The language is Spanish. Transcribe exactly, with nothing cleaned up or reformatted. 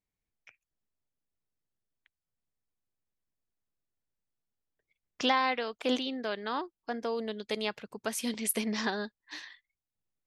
Claro, qué lindo, ¿no? Cuando uno no tenía preocupaciones de nada.